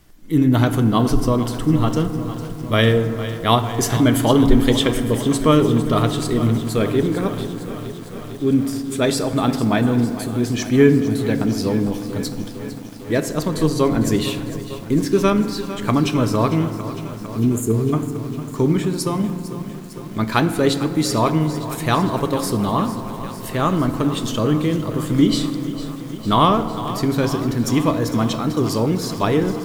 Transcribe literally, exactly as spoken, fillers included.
innerhalb von Namen sozusagen zu tun hatte, weil, ja, ist halt mein Vater, mit dem rede ich halt über Fußball und da hat sich es eben so ergeben gehabt. Und vielleicht ist auch eine andere Meinung zu diesen Spielen und zu der ganzen Saison noch ganz gut. Jetzt erstmal zur Saison an sich. Insgesamt kann man schon mal sagen, eine sehr komische Saison. Man kann vielleicht wirklich sagen, fern, aber doch so nah. Fern, man konnte nicht ins Stadion gehen, aber für mich nah, beziehungsweise intensiver als manche andere Saisons, weil